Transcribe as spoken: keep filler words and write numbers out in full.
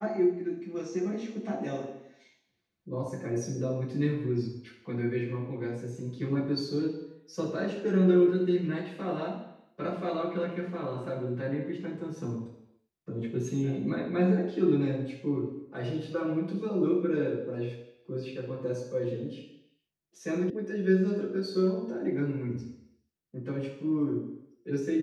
eu creio que você vai escutar dela. Nossa, cara, isso me dá muito nervoso. Tipo, quando eu vejo uma conversa assim, que uma pessoa só tá esperando a outra terminar de falar pra falar o que ela quer falar, sabe? Não tá nem prestando atenção. Então, tipo assim, mas, mas é aquilo, né? Tipo, a gente dá muito valor para as coisas que acontecem com a gente, sendo que muitas vezes a outra pessoa não tá ligando muito. Então, tipo, eu sei